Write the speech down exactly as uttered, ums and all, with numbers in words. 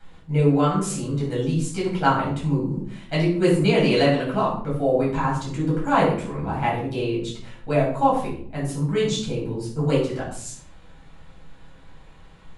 No one seemed in the least inclined to move, and it was nearly eleven o'clock before we passed into the private room I had engaged, where coffee and some bridge tables awaited us.